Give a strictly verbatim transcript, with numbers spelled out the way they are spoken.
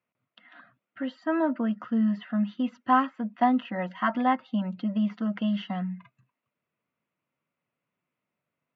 Presumably clues from his past adventures had led him to this location.